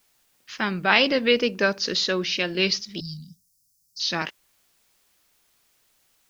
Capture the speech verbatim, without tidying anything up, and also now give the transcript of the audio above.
Fan beide wit ik dat se sosjalist wiene, Sarah.